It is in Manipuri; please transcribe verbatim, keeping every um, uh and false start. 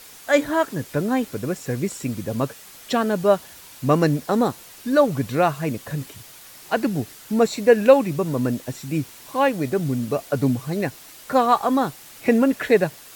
ꯑꯩꯍꯥꯛꯅ ꯇꯉꯥꯏꯐꯗꯕ ꯁꯔꯚꯤꯁꯁꯤꯡꯒꯤꯗꯃꯛ ꯆꯥꯅꯕ ꯃꯃꯟ ꯑꯃ ꯂꯧꯒꯗ꯭ꯔꯥ ꯍꯥꯏꯅ ꯈꯟꯈꯤ, ꯑꯗꯨꯕꯨ ꯃꯁꯤꯗ ꯂꯧꯔꯤꯕ ꯃꯃꯟ ꯑꯁꯤꯗꯤ ꯍꯥꯏꯋꯦꯗ ꯃꯨꯟꯕ ꯑꯗꯨꯝ ꯍꯥꯏꯅ ꯀꯥ ꯑꯃ ꯍꯦꯟꯃꯟꯈ꯭ꯔꯦꯗꯥ!